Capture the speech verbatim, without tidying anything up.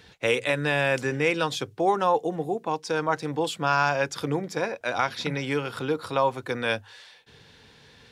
Hey, en uh, de Nederlandse porno-omroep had uh, Martin Bosma het genoemd, hè? Uh, aangezien de Jurre Geluk, geloof ik, een... Uh,